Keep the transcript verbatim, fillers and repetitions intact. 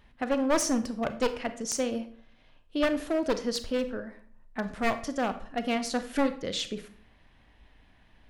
Having listened to what Dick had to say, he unfolded his paper and propped it up against a fruit dish before